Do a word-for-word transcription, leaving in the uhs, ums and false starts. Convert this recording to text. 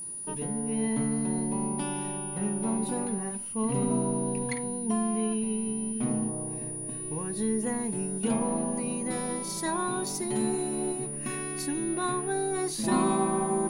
边边远方传来风笛，我只在意有你的消息，城堡会爱手